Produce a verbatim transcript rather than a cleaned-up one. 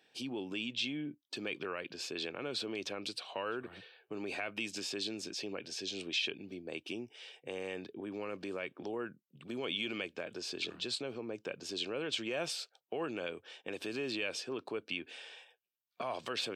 He will lead you to make the right decision. I know so many times it's hard right. when we have these decisions that seem like decisions we shouldn't be making. And we want to be like, Lord, we want you to make that decision. Right. Just know he'll make that decision, whether it's yes or no. And if it is yes, he'll equip you. Oh, verse